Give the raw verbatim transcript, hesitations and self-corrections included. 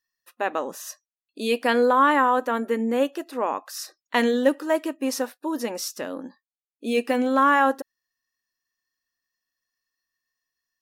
of pebbles. You can lie out on the naked rocks and look like a piece of pudding stone. You can lie out